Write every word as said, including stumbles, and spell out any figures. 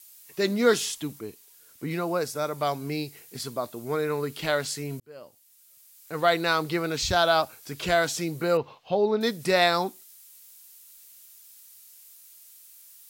then you're stupid. But you know what? It's not about me. It's about the one and only Kerosene Bill. And right now I'm giving a shout out to Kerosene Bill holding it down.